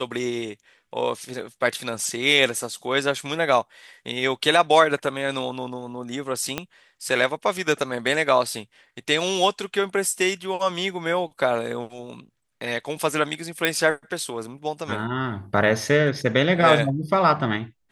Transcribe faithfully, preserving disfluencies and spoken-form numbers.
sobre ó, fi- parte financeira, essas coisas, eu acho muito legal. E o que ele aborda também no, no, no- no livro, assim, você leva pra vida também, é bem legal, assim. E tem um outro que eu emprestei de um amigo meu, cara, eu, é, Como Fazer Amigos e Influenciar Pessoas, muito bom também. Ah, parece ser, ser bem legal, já É, ouvi falar também.